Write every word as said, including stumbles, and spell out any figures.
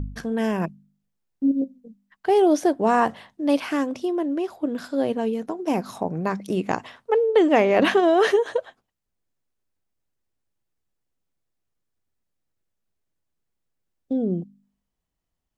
ข้างหน้าอืมก็เลยรู้สึกว่าในทางที่มันไม่คุ้นเคยเรายังต้องแบกของหนักอีกอ่ะมันเหนื่อยอ่ะเธออืม